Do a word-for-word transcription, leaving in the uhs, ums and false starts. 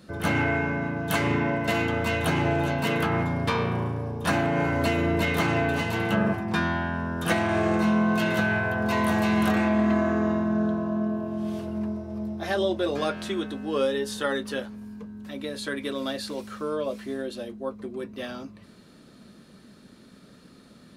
A little bit of luck too with the wood. It started to, I guess, started to get a nice little curl up here as I worked the wood down.